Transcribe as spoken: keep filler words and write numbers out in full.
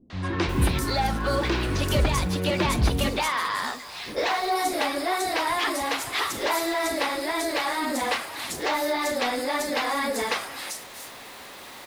Level, check it out, check it out, check it out. La la la la la la, la la la la la la, la la la la la la.